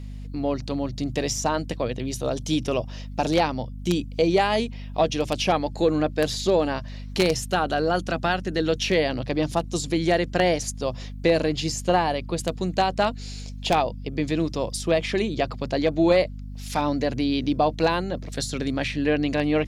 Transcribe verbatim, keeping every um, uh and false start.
molto molto interessante, come avete visto dal titolo parliamo di A I. Oggi lo facciamo con una persona che sta dall'altra parte dell'oceano, che abbiamo fatto svegliare presto per registrare questa puntata. Ciao e benvenuto su Actually, Jacopo Tagliabue, founder di, di Baoplan, professore di machine learning alla New York